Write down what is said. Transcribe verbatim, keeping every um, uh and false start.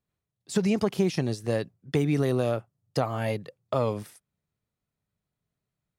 So the implication is that baby Layla died of